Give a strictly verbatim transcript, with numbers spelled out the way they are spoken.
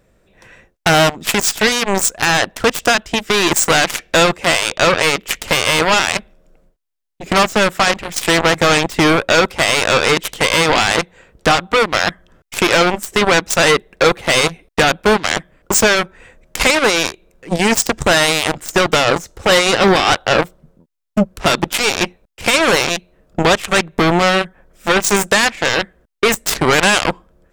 Um, she streams at twitch.tv slash OK, O H K A Y. You can also find her stream by going to O K, O H K A Y dot boomer. She owns the website OK dot boomer. So, Kaylee used to play, and still does, play a lot of P U B G. Kaylee, much like Boomer versus Dasher, is two and oh.